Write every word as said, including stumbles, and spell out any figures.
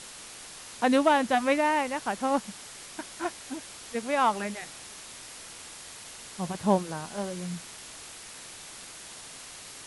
อนุบาลจำไม่ได้นะขอโทษนึกไม่ออกเลยเนี่ยอ๋อประถมเหรอเออยัง